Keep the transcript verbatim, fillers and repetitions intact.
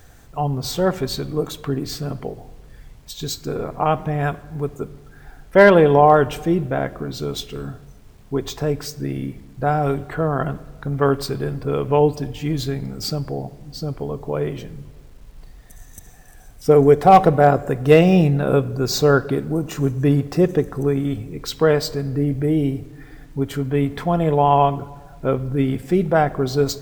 On the surface, it looks pretty simple. It's just an op-amp with a fairly large feedback resistor, which takes the diode current, converts it into a voltage using the simple, simple equation. So we talk about the gain of the circuit, which would be typically expressed in dB, which would be twenty log of the feedback resistance